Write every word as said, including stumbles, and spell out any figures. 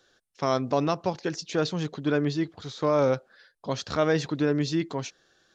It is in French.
Enfin, dans n'importe quelle situation, j'écoute de la musique, pour que ce soit euh, quand je travaille, j'écoute de la musique, quand je